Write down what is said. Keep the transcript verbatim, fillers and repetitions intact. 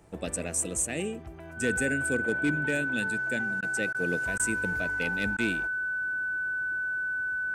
Upacara selesai, jajaran Forkopimda melanjutkan mengecek ke lokasi tempat T M M D.